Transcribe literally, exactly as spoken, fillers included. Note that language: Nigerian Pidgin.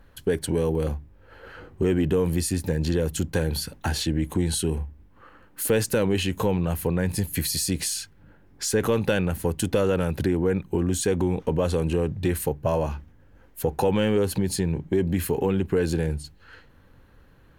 respect well well, wey be don visit Nigeria two times as she be queen. So first time wey she come na for nineteen fifty-six, second time na for two thousand three when Olusegun Obasanjo dey for power for Commonwealth meeting wey be for only president.